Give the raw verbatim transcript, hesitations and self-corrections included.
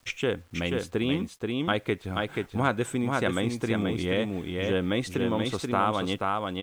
ešte mainstream, mainstream aj keď, aj keď moja definícia mainstreamu je, je, že mainstreamom sa stáva niečo,